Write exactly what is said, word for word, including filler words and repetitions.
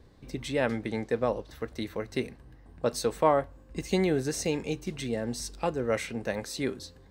A T G M being developed for T fourteen, but so far it can use the same A T G Ms other Russian tanks use,